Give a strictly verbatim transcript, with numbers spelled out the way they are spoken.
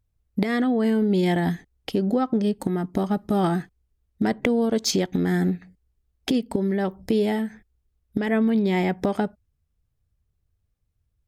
Dano wengo myera kigwokgi i kom apokapoka ma turo cik man ki i kom lok peya ma romo nyai apoka.